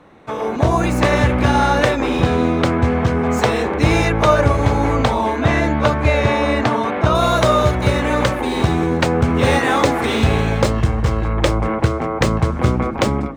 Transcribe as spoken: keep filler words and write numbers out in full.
Muy cerca de mí, sentir por un momento que no todo tiene un fin, tiene un fin.